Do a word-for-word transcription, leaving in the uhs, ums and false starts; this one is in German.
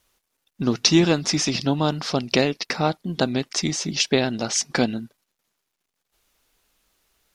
Notieren Sie sich Nummern von Geldkarten, damit Sie sie sperren lassen können.